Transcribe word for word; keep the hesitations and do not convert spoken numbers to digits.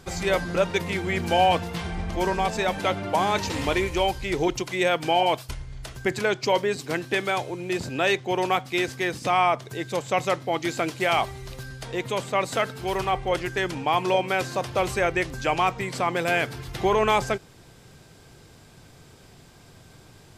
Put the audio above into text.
वृद्ध की हुई मौत। कोरोना से अब तक पांच मरीजों की हो चुकी है मौत। पिछले चौबीस घंटे में उन्नीस नए कोरोना केस के साथ एक सौ सड़सठ पहुंची संख्या। एक सौ सड़सठ कोरोना पॉजिटिव मामलों में सत्तर से अधिक जमाती शामिल हैं। कोरोना